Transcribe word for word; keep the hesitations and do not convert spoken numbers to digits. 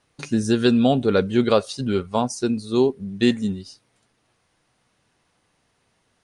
les événements de la biographie de Vincenzo Bellini.